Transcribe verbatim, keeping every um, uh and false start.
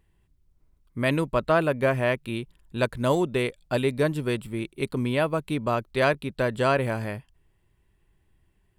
ਮੈਨੂੰ ਪਤਾ ਲੱਗਾ ਹੈ ਕਿ ਲਖਨਊ ਦੇ ਅਲੀਗੰਜ ਵਿੱਚ ਵੀ ਇੱਕ ਮਿਆਵਾਕੀ ਬਾਗ਼ ਤਿਆਰ ਕੀਤਾ ਜਾ ਰਿਹਾ ਹੈ।